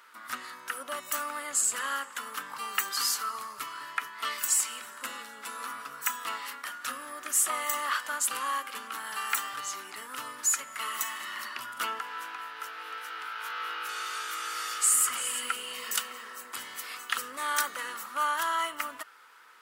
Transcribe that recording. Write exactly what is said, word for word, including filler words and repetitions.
Tudo é tão exato como o sol se pondo. Tá tudo certo, as lágrimas irão secar. Sei que nada vai mudar.